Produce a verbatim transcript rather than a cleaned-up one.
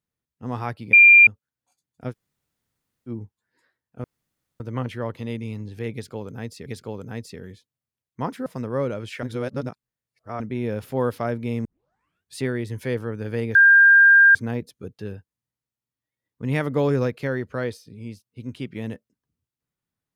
I'm a hockey guy. I was ooh, I was the Montreal Canadiens Vegas Golden Knights series. Vegas Golden Knights series. Montreal on the road. I was trying to to be a four or five game series in favor of the Vegas Knights, but uh, when you have a goalie like Carey Price, he's he can keep you in it.